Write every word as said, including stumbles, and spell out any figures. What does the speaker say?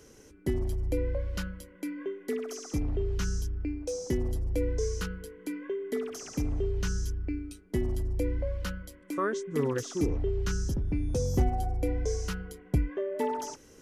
First draw result.